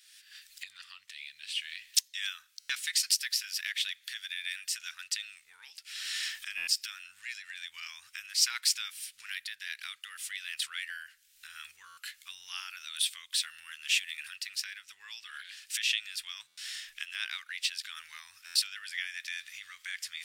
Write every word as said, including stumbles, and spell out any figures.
in the hunting industry. Yeah. Yeah, Fix-It Sticks has actually pivoted into the hunting world, and it's done really, really well. And the sock stuff, when I did that outdoor freelance writer uh, work, a lot of those folks are more in the shooting and hunting side of the world, or okay. fishing as well, and that outreach has gone well. So there was a guy that did, he wrote back to me